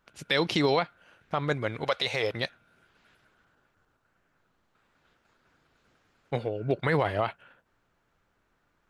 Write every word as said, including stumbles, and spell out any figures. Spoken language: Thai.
สเตลคิววะทำเป็นเหมือนอุบัติเหตุเงี้ยโอ้โหบุกไม่ไหววะ